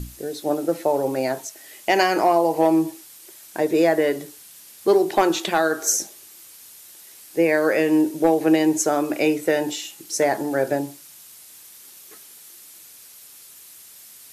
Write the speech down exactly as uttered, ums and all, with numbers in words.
There's one of the photo mats. And on all of them, I've added little punched hearts there and woven in some eighth inch satin ribbon.